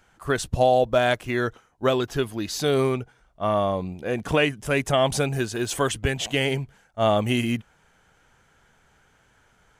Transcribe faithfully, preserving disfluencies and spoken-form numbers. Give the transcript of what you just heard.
Chris Paul back here relatively soon. Um, and Klay, Klay Thompson, his, his first bench game, um, he